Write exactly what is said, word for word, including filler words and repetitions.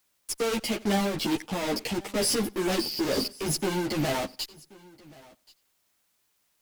Spray technology called compressive light field is being developed.